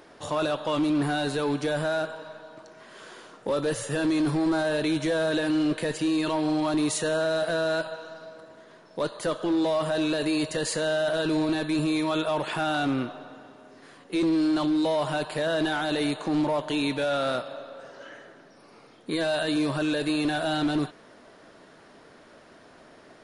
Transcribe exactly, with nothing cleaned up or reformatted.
خلق منها زوجها وبث منهما رجالا كثيرا ونساء واتقوا الله الذي تساءلون به والأرحام إن الله كان عليكم رقيبا يا أيها الذين آمنوا